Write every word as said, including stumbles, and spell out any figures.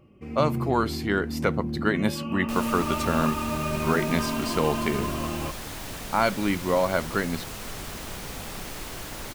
Of course, here at Step Up to Greatness, we prefer the term greatness facilitator. I believe we all have greatness